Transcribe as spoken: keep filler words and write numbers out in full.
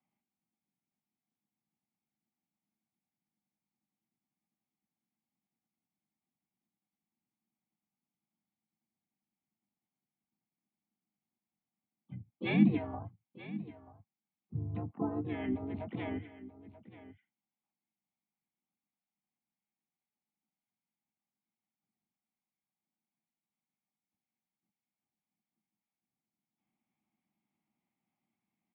serio, serio, no puedo creerlo, no puedo creerlo, no puedo creerlo.